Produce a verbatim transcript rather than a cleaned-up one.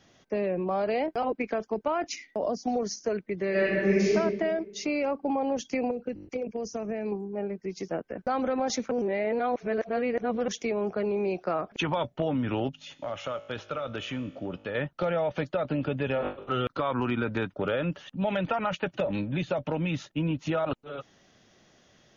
mare, au picat copaci, au smuls stâlpii de electricitate și acum nu știm în cât timp o să avem electricitate. Am rămas și fără, n-au velerările, dar vă știm încă nimica. Ceva pomi rupți, așa, pe stradă și în curte, care au afectat încăderea cablurile de curent. Momentan așteptăm. Li s-a promis inițial